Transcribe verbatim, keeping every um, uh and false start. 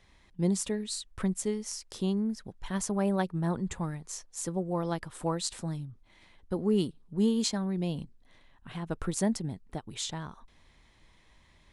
Ministers, princes, kings will pass away like mountain torrents, civil war like a forest flame. But we, we shall remain. I have a presentiment that we shall.